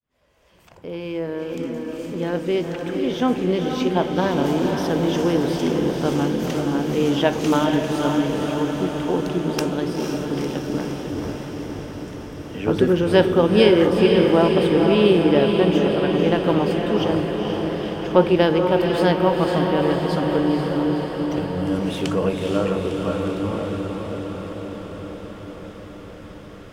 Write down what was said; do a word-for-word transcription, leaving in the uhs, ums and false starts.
Et euh, il y avait tous les gens qui venaient de Girardin, là, ils savaient jouer aussi, pas mal, pas mal. Et Jacques Mal, tout ça, je ne vois plus trop qui vous adressait, Jacques Mal. Joseph, Joseph Cormier, essayez de le voir, parce que lui, il a plein de choses, il a commencé tout jeune. Je crois qu'il avait quatre ou cinq ans quand son père lui a fait son premier film. Monsieur Corré, quel âge à peu près?